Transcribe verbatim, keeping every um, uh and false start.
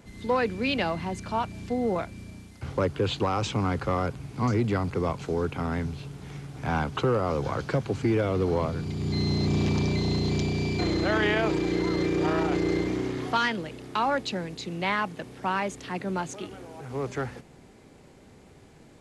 Floyd Reno has caught four. Like this last one I caught, oh, he jumped about four times. Uh, clear out of the water, a couple feet out of the water. There he is. All right. Finally, our turn to nab the prize tiger muskie. We'll try.